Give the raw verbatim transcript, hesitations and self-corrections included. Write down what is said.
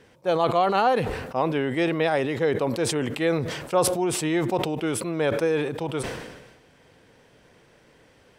Denne karen her, han duger med Eirik Høytom til sulken fra spor syv på to tusen meter. to tusen